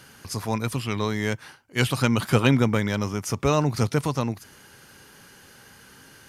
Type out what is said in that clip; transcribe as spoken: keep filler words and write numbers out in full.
צפון, איפה שלא יהיה. יש לכם מחקרים גם בעניין הזה. תספר לנו קצת, תפר אותנו קצת.